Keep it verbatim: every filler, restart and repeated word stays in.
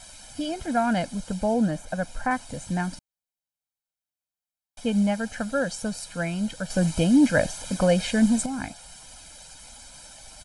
He entered on it with the boldness of a practised mountaineer. He had never traversed so strange or so dangerous a glacier in his life.